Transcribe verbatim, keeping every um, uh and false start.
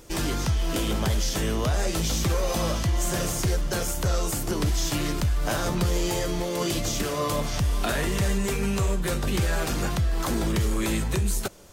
И меньшего еще сосед достал, стучит, а мы ему и чё? А я немного пьян, курю и дым.